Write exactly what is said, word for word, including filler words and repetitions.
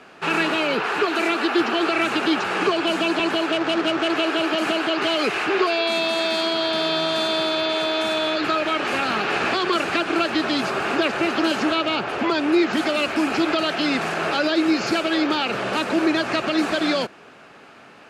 Gol de Rakitic, gol de Rakitic, gol, gol, gol, gol, gol, gol, gol, gol, gol, gol, gol, gol, gol, gol, gol, gol del Barça. Ha marcat Rakitic després d'una jugada magnífica del conjunt de l'equip. L'ha iniciat Neymar, ha combinat cap a l'interior.